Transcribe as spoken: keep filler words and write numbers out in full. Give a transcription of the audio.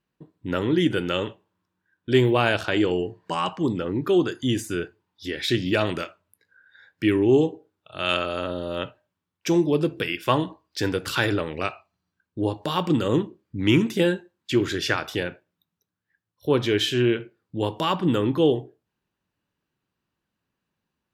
能力的能。另外还有八不能够的意思也是一样的。比如呃，中国的北方真的太冷了，我巴不能明天就是夏天。或者是我巴不能够